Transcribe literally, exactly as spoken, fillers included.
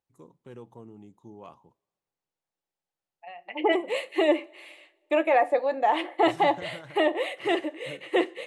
pero con un I Q bajo. Creo que la segunda.